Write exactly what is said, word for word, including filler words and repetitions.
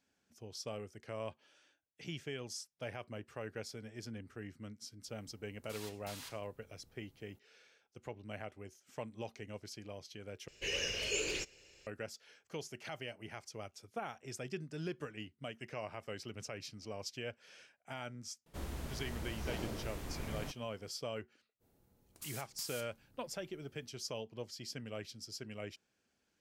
or so of the car. He feels they have made progress and it is an improvement in terms of being a better all-round car, a bit less peaky. The problem they had with front locking, obviously, last year, they're trying progress. Of course, the caveat we have to add to that is they didn't deliberately make the car have those limitations last year, and presumably they didn't show the simulation either. So you have to not take it with a pinch of salt, but obviously simulation's a simulation.